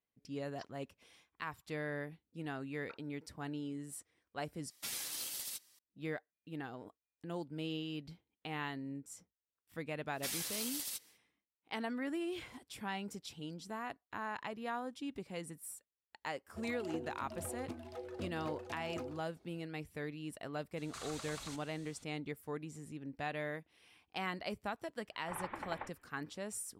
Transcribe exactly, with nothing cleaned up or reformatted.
idea that like after, you know, you're in your twenties, life is, you're, you know, an old maid and forget about everything. And I'm really trying to change that uh, ideology because it's uh, clearly the opposite. You know, I love being in my thirties. I love getting older. From what I understand, your forties is even better. And I thought that like as a collective conscious,